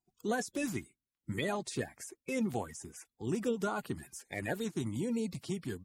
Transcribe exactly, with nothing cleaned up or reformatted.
less busy. Mail checks, invoices, legal documents, and everything you need to keep your